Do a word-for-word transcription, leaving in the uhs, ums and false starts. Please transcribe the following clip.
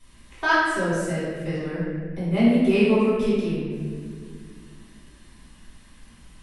Thought so, said the fiddler, and then he gave over kicking.